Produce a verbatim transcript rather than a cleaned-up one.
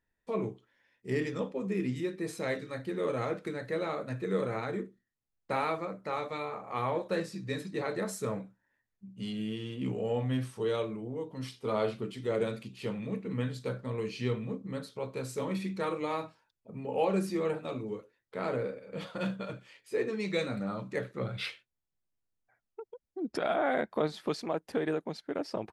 falou. Ele não poderia ter saído naquele horário, porque naquela, naquele horário estava tava tava alta a incidência de radiação. E o homem foi à Lua com os trajes que eu te garanto que tinha muito menos tecnologia, muito menos proteção, e ficaram lá horas e horas na Lua. Cara, isso aí não me engana, não. O que é que tu acha? Tá, é quase se fosse uma teoria da conspiração.